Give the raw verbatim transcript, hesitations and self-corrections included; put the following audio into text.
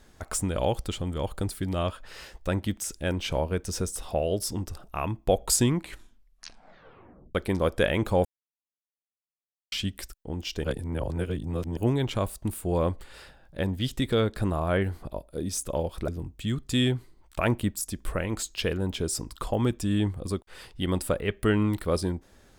Erwachsene auch, da schauen wir auch ganz viel nach. Dann gibt es ein Genre, das heißt Hauls und Unboxing. Da gehen Leute einkaufen, schickt und stellen andere Errungenschaften vor. Ein wichtiger Kanal ist auch Life und Beauty. Dann gibt es die Pranks, Challenges und Comedy. Also jemand veräppeln, quasi